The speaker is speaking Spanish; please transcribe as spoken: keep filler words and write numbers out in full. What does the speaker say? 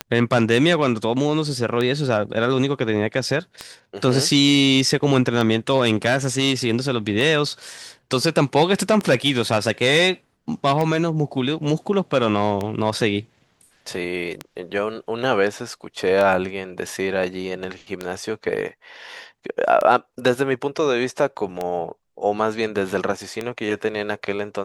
En pandemia, cuando todo el mundo se cerró y eso, o sea, era lo único que tenía que hacer. Entonces Ujú. sí hice como entrenamiento en casa, así, siguiéndose los videos. Entonces tampoco que esté tan flaquito, o sea, saqué más o menos músculo- músculos, pero no, no seguí. Sí, yo un- una vez escuché a alguien decir allí en el gimnasio que, que, a- a- desde mi punto de vista como, o más bien desde el raciocinio que yo tenía en aquel entonces,